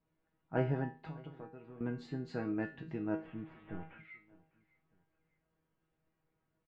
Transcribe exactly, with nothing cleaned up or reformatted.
I haven't thought of other women since I met the Martin's daughter.